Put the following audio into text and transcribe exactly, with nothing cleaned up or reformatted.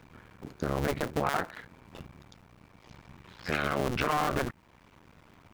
Then I'll make it black. And I will draw the